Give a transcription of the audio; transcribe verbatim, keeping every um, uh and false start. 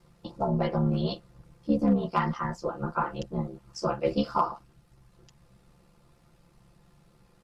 ลงไปตรงนี้ที่จะมีการทาส่วนมาก่อนนิดนึงส่วนไปที่ขอบ